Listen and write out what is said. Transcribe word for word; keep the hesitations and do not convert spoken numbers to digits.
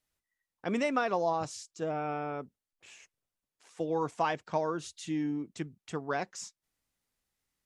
I mean, they might have lost uh, four or five cars to to to wrecks.